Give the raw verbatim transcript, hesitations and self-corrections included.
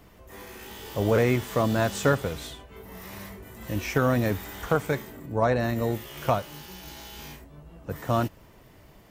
away from that surface, ensuring a perfect right-angled cut that con